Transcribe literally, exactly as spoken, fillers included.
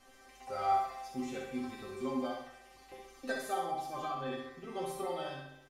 Tak, spójrzcie, jak pięknie to wygląda. I tak samo obsmażamy drugą stronę.